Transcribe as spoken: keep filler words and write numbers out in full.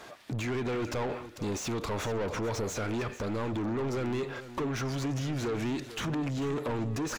durer dans le temps et ainsi votre enfant va pouvoir s'en servir pendant de longues années. Comme je vous ai dit, vous avez tous les liens en description.